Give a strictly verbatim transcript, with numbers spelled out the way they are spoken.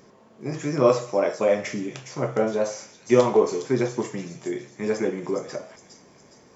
then fifteen dollars for like for entry so my parents just didn't want to go also so they just push me into it then just let me go by myself